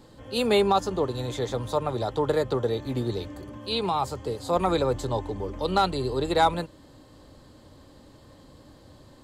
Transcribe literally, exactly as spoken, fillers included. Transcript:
ഈ മെയ് മാസം തുടങ്ങിയതിനു ശേഷം സ്വർണ്ണവില തുടരെ തുടരെ ഇടിവിലേക്ക്. ഈ മാസത്തെ സ്വർണ്ണവില വെച്ച് നോക്കുമ്പോൾ ഒന്നാം തീയതി ഒരു ഗ്രാമിന്